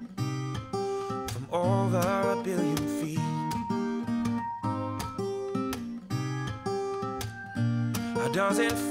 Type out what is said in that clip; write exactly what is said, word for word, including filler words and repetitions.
from over a billion feet. Does it